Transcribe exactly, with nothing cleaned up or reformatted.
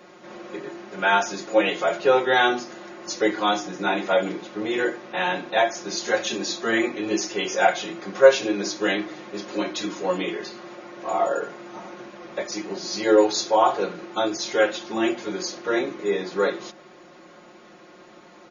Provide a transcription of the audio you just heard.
The mass is zero point eight five kilograms, the spring constant is ninety-five newtons per meter, and X, the stretch in the spring, in this case actually compression in the spring, is zero point two four meters. Our uh, X equals zero spot of unstretched length for the spring is right here.